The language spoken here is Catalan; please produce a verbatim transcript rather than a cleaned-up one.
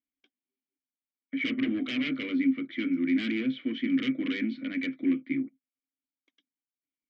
Això provocava que les infeccions urinàries fossin recurrents en aquest col·lectiu.